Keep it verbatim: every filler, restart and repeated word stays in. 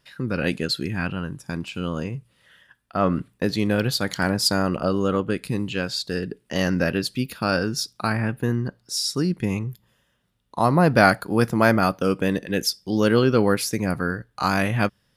that I guess we had unintentionally. Um, as you notice, I kind of sound a little bit congested, and that is because I have been sleeping on my back with my mouth open, and it's literally the worst thing ever. I have